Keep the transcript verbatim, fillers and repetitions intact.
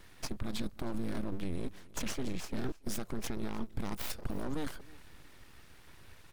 Bridgetowie robili, cieszyli się z zakończenia prac polowych.